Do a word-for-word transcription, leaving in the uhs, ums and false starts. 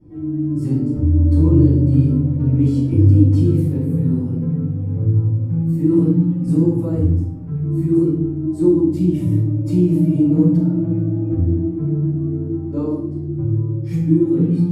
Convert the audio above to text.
sind Tunnel, die mich in die Tiefe führen. Führen so weit, führen so tief, tief hinunter. Dort spüre ich